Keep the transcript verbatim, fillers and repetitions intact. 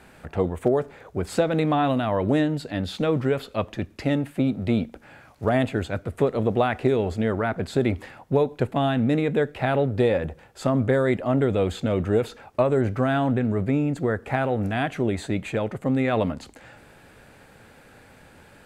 October fourth, with seventy mile an hour winds and snow drifts up to ten feet deep. Ranchers at the foot of the Black Hills near Rapid City woke to find many of their cattle dead, some buried under those snow drifts, others drowned in ravines where cattle naturally seek shelter from the elements.